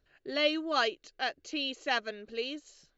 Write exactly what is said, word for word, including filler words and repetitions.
Lay white at T seven, please.